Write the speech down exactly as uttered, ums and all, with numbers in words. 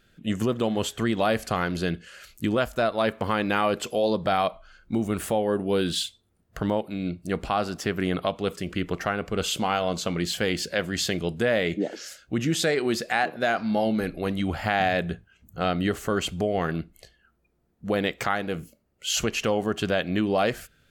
You've lived almost three lifetimes, and you left that life behind. Now it's all about moving forward, was promoting, you know, positivity and uplifting people, trying to put a smile on somebody's face every single day. Yes. Would you say it was at that moment when you had um, your firstborn when it kind of switched over to that new life?